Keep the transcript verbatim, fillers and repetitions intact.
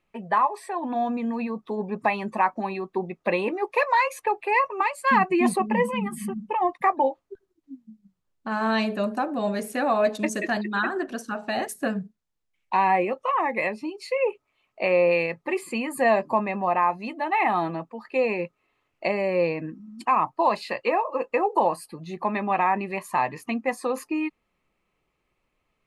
dar o seu nome no YouTube para entrar com o YouTube Premium. O que mais que eu quero? Mais nada. E a sua presença. Pronto, acabou. Ah, então tá bom, vai ser ótimo. Você tá animada para sua festa? Ah, eu tá. A gente é, precisa comemorar a vida, né, Ana? Porque, é, ah, poxa, eu, eu gosto de comemorar aniversários. Tem pessoas que